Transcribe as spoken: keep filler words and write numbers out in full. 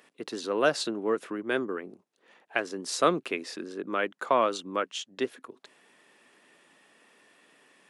It is a lesson worth remembering, as in some cases it might cause much difficulty.